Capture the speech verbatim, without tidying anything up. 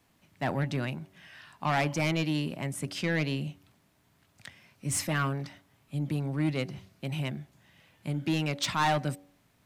that we're doing. Our identity and security is found in being rooted in him and being a child of